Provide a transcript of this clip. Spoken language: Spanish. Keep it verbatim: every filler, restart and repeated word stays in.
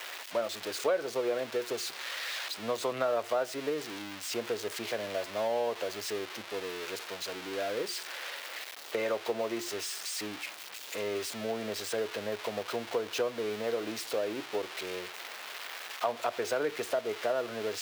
Bueno, si te esfuerzas, obviamente estos no son nada fáciles y siempre se fijan en las notas y ese tipo de responsabilidades. Pero como dices, sí, es muy necesario tener como que un colchón de dinero listo ahí porque a pesar de que está becada la universidad,